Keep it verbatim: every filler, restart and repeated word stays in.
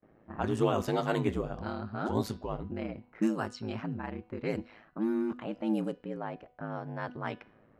아주 좋아요. 생각하는 게 좋아요. Uh-huh. 좋은 습관. 네, 그 와중에 한 말들은 um, I think it would be like uh, not like